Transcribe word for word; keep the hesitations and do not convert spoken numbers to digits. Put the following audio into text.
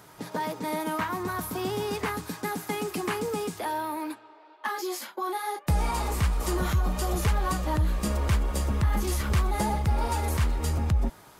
Lightning around my feet, now nothing can bring me down. I just wanna dance till my heart goes all out. I just wanna dance.